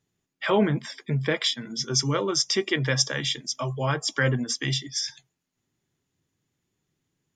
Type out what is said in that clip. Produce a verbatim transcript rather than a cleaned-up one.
Helminth infections as well as tick infestations are widespread in the species.